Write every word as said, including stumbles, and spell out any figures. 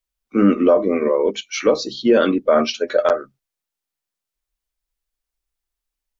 Logging Road schloss sich hier an die Bahnstrecke an.